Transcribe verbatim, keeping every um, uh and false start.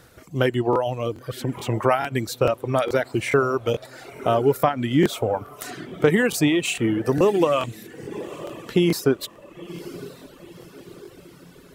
maybe we're on a, some, some grinding stuff. I'm not exactly sure, but uh, we'll find a use for them. But here's the issue. The little uh, piece that's